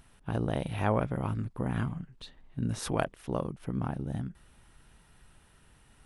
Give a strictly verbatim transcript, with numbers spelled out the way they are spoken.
I lay, however, on the ground, and the sweat flowed from my limbs.